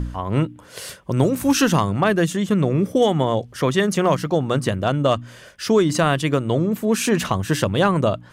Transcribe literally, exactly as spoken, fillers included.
农夫市场卖的是一些农货吗？首先请老师给我们简单的说一下这个农夫市场是什么样的，